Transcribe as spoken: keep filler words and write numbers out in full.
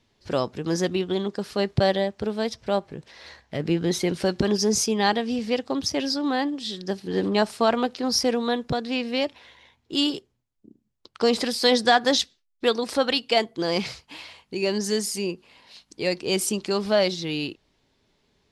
próprio, mas a Bíblia nunca foi para proveito próprio. A Bíblia sempre foi para nos ensinar a viver como seres humanos, da, da melhor forma que um ser humano pode viver e com instruções dadas pelo fabricante, não é? Digamos assim. Eu- é assim que eu vejo. E,